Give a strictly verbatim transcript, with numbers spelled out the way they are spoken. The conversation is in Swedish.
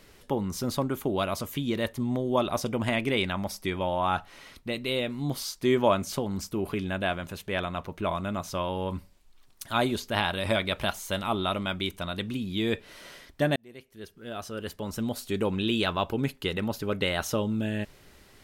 Sponsen som du får, alltså fira ett mål, alltså de här grejerna måste ju vara det, det måste ju vara en sån stor skillnad även för spelarna på planen alltså. Och ja, just det här höga pressen, alla de här bitarna, det blir ju den här direkt alltså responsen måste ju de leva på mycket. Det måste ju vara det som